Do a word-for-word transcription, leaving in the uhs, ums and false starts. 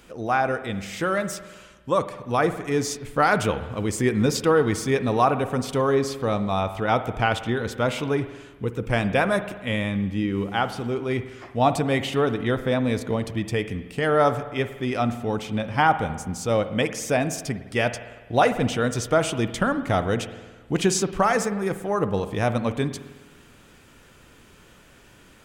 Ladder Insurance. Look, life is fragile. We see it in this story. We see it in a lot of different stories from uh, throughout the past year, especially with the pandemic. And you absolutely want to make sure that your family is going to be taken care of if the unfortunate happens. And so it makes sense to get life insurance, especially term coverage, which is surprisingly affordable if you haven't looked into it.